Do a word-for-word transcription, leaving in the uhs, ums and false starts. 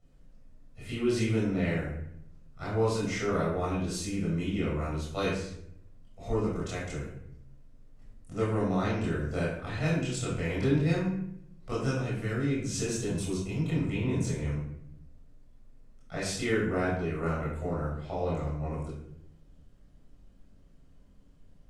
If he was even there, I wasn't sure I wanted to see the media around his place, or the protectorate. The reminder that I hadn't just abandoned him, but that my very existence was inconveniencing him. I steered Radley around a corner, hauling on one of the